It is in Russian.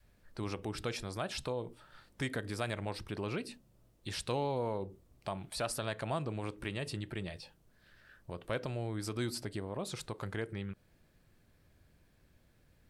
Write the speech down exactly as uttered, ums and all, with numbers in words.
Ты уже будешь точно знать, что ты как дизайнер можешь предложить, и что там вся остальная команда может принять и не принять. Вот, поэтому и задаются такие вопросы, что конкретно именно